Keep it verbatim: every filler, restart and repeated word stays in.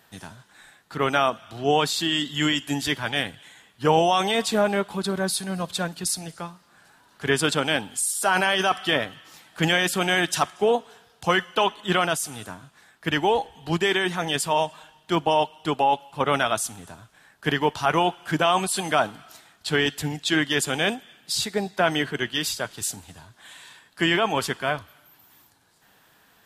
그러나 무엇이 이유이든지 간에 여왕의 제안을 거절할 수는 없지 않겠습니까? 그래서 저는 사나이답게 그녀의 손을 잡고 벌떡 일어났습니다. 그리고 무대를 향해서 뚜벅뚜벅 걸어 나갔습니다. 그리고 바로 그 다음 순간 저의 등줄기에서는 식은땀이 흐르기 시작했습니다. 그 이유가 무엇일까요?